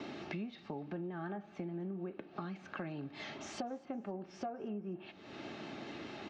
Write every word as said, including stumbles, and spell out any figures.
beautiful banana cinnamon whip ice cream. So simple, so easy.